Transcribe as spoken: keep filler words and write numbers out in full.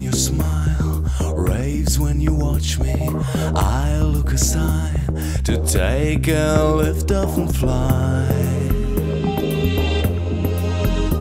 Your smile raves when you watch me. I look aside to take a lift off and fly.